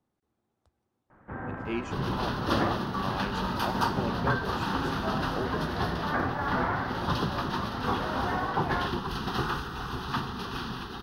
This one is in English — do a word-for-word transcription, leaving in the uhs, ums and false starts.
An Asian hot buys alcoholic beverages older.